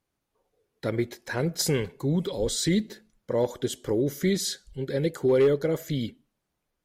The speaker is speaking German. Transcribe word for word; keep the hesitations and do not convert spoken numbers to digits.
Damit Tanzen gut aussieht, braucht es Profis und eine Choreografie.